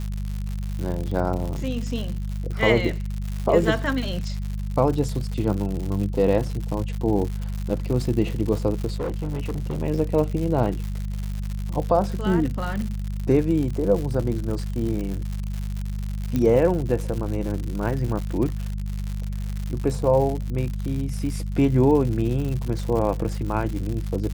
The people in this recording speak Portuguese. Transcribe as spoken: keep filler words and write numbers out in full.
né? Já Sim, sim. fala de, É, fala de, exatamente. fala de assuntos que já não, não me interessam, então, tipo, não é porque você deixa de gostar da pessoa, é que realmente eu não tenho mais aquela afinidade. Ao passo Claro, que claro. teve, teve alguns amigos meus que vieram dessa maneira mais imatura, e o pessoal meio que se espelhou em mim, começou a aproximar de mim, fazer